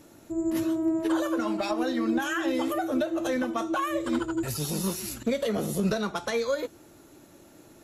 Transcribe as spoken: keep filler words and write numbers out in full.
Alam mo na ang bawal yun na eh. Baka masundan pa tayo ng patay. Hindi tayo masusundan ng patay, oy.